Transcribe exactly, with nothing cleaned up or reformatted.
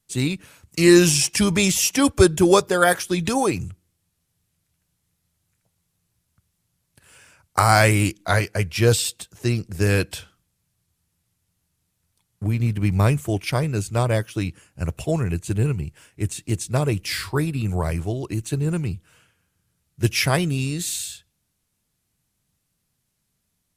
see, is to be stupid to what they're actually doing. I, I, I just think that we need to be mindful. China's not actually an opponent, it's an enemy. It's, it's not a trading rival, it's an enemy. The Chinese